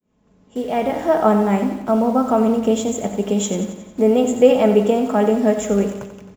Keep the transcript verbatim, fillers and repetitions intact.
He added her on Line, a mobile communications application, the next day and began calling her through it.